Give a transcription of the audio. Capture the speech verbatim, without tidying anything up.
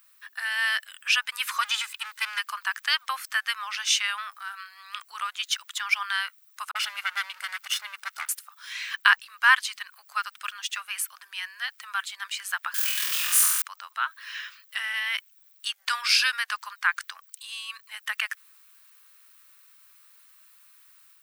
żeby nie wchodzić w intymne kontakty, bo wtedy może się urodzić obciążone poważnymi wadami genetycznymi potomstwo. A im bardziej ten układ odpornościowy jest odmienny, tym bardziej nam się zapach tej drugiej osoby podoba i dążymy do kontaktu. I tak jak